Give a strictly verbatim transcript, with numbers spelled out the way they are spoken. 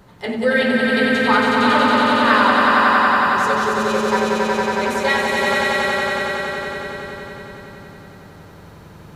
And we're in, in, in talking about how social media is having